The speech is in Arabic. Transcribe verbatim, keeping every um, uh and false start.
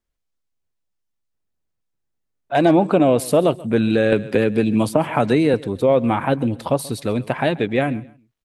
انا ممكن اوصلك بال... ب- بالمصحة ديت وتقعد مع حد متخصص لو انت حابب يعني.